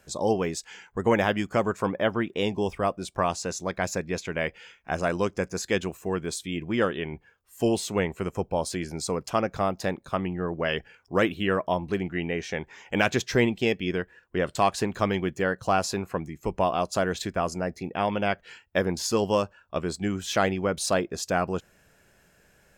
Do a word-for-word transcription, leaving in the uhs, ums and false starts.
As always, we're going to have you covered from every angle throughout this process. Like I said yesterday, as I looked at the schedule for this feed, we are in full swing for the football season. So a ton of content coming your way right here on Bleeding Green Nation. And not just training camp either. We have talks incoming with Derek Klassen from the Football Outsiders two thousand nineteen Almanac, Evan Silva of his new shiny website Established.